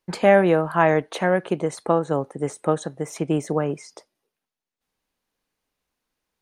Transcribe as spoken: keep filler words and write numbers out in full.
Ontario hired Cherokee Disposal to dispose of the city's waste.